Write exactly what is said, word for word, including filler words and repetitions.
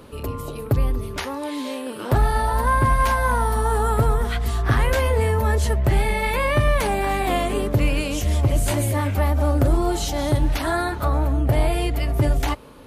If you really want me, oh, I really want you, baby. This is our revolution. Come on, baby, feel